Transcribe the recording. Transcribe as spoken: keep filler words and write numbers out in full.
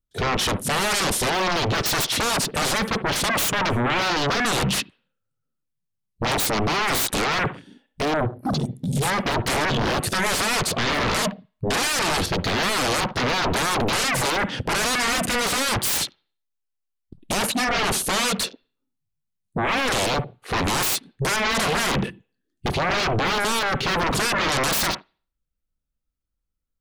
And so finally, finally gets his chance, as if it was some sort of royal lineage. Once the bear is scared, and yeah, okay, look at the results. I don't like dealing with it. I like the way God gave them, but I don't like the results. If you want to fight royal for this, go right ahead. If you want to bring in Kevin Clement on this,